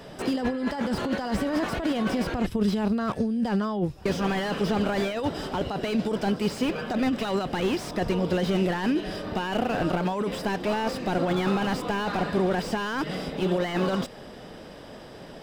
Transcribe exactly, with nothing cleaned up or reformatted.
i la voluntat d'escoltar les seves experiències per forjar-ne un de nou. És una manera de posar en relleu el paper importantíssim, també en clau de país, que ha tingut la gent gran per remoure obstacles, per guanyar en benestar, per progressar, i volem doncs